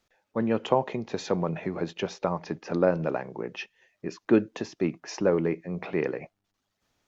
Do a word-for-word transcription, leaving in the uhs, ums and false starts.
When you're talking to someone who has just started to learn the language, it's good to speak slowly and clearly.